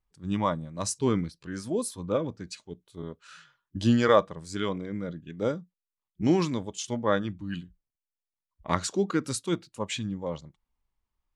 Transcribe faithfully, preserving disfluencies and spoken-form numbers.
внимание, на стоимость производства, да, вот этих вот э, генераторов зеленой энергии, да, нужно вот, чтобы они были. А сколько это стоит, это вообще не важно.